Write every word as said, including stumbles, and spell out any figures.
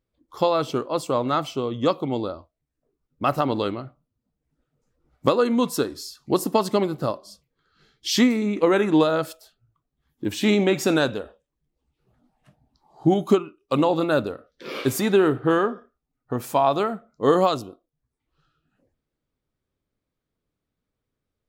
Kol asher osra al nafsho yakum oleh. Matam aloymar. Veloy mutzeis. What's the pasuk coming to tell us? She already left. If she makes a neder, who could annul the neder? It's either her, her father, or her husband.